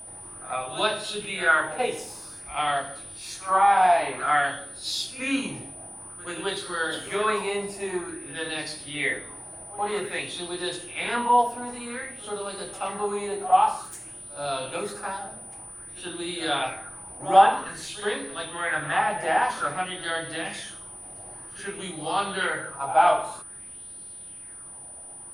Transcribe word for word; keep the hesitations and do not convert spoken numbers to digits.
Uh, what should be our pace, our stride, our speed with which we're going into the next year? What do you think? Should we just amble through the year, sort of like a tumbleweed across uh, ghost town? Should we uh, run and sprint like we're in a mad dash or a hundred-yard dash? Should we wander about